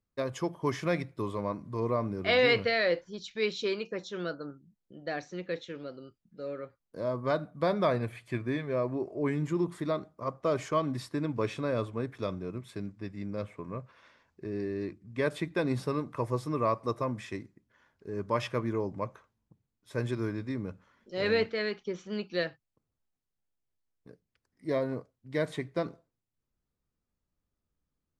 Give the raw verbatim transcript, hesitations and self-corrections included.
Yani çok hoşuna gitti o zaman. Doğru anlıyorum değil Evet, mi? evet, hiçbir şeyini kaçırmadım. Dersini kaçırmadım. Doğru. Ya ben ben de aynı fikirdeyim ya, bu oyunculuk filan, hatta şu an listenin başına yazmayı planlıyorum senin dediğinden sonra. Ee, gerçekten insanın kafasını rahatlatan bir şey. Ee, başka biri olmak. Sence de öyle değil mi? Yani Evet, evet, kesinlikle. yani gerçekten